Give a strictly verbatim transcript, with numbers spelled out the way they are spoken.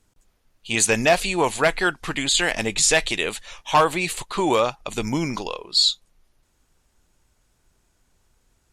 He is the nephew of record producer and executive Harvey Fuqua of the Moonglows.